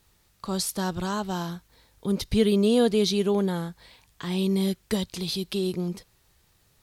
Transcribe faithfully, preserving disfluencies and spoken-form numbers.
Costa Brava und Pirineo de Girona, eine göttliche Gegend.